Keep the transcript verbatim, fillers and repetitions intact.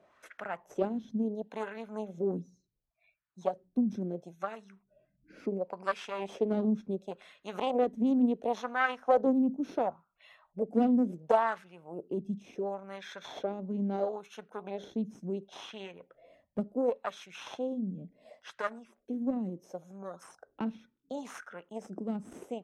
в протяжный непрерывный вой. Я тут же надеваю шумопоглощающие наушники и время от времени прижимаю их ладонями к ушам. Буквально вдавливаю эти черные шершавые на ощупь кругляши в свой череп. Такое ощущение, что они впиваются в мозг, аж искры из глаз сыпятся.